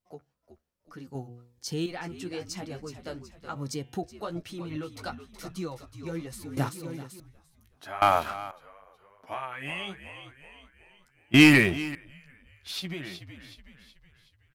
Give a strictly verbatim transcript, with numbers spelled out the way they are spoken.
그리고 제일 안쪽에 자리하고 있던 아버지의 복권 비밀 노트가 드디어 열렸습니다. 자, 과이 일, 십일,